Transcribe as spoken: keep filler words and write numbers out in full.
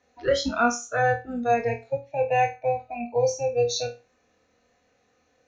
Im südlichen Ostalpen war der Kupferbergbau von großer wirtschaftlicher